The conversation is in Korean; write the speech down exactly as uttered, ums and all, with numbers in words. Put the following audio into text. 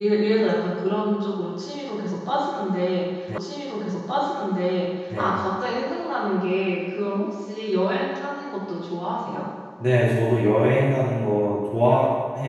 예를 예를 들어 약간 그런 쪽으로 취미로 계속 빠지는데 취미로 계속 빠지는데 아 네. 갑자기 생각나는 게 그럼 혹시 여행 하는 것도 좋아하세요? 네, 저도 여행 가는 거 좋아해요.